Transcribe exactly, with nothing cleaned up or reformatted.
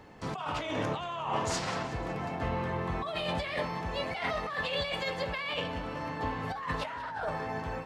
fucking art! Oh, you do? You never fucking listen to me!